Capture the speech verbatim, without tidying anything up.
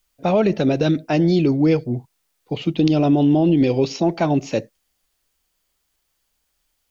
La parole est à Madame Annie Le Houerou, pour soutenir l'amendement numéro cent quarante-sept.